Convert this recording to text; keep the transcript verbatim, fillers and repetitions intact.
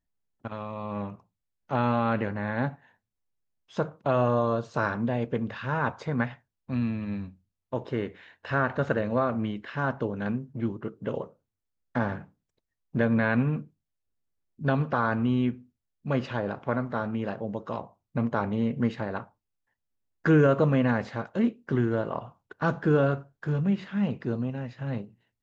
เอ่อเอ่อเดี๋ยวนะสักเอ่อสารใดเป็นธาตุใช่ไหมอืมโอเคธาตุก็แสดงว่ามีธาตุตัวนั้นอยู่โดดๆอ่าดังนั้นน้ำตาลนี่ไม่ใช่ละเพราะน้ำตาลมีหลายองค์ประกอบน้ำตาลนี่ไม่ใช่ละเกลือก็ไม่น่าใช่เอ้ยเกลือเหรออ่ะเกลือเกลือไม่ใช่เกลือไม่น่าใช่